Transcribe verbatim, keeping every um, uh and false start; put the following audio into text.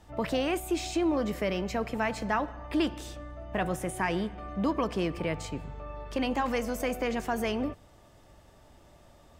Porque esse estímulo diferente é o que vai te dar o clique para você sair do bloqueio criativo. Que nem talvez você esteja fazendo